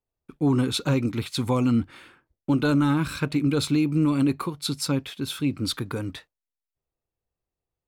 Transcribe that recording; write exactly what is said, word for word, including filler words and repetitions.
ohne es eigentlich zu wollen, und danach hatte ihm das Leben nur eine kurze Zeit des Friedens gegönnt.